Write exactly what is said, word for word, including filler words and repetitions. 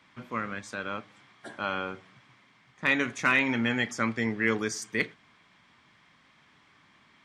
for my setup, uh, kind of trying to mimic something realistic.